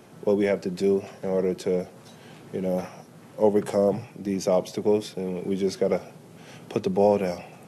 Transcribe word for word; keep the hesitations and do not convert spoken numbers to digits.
what we have to do in order to, you know, overcome these obstacles, and we just got to put the ball down.